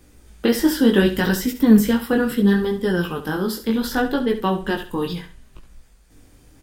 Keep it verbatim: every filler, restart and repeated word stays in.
Pese a su heroica resistencia, fueron finalmente derrotados en los saltos de Paucarcolla.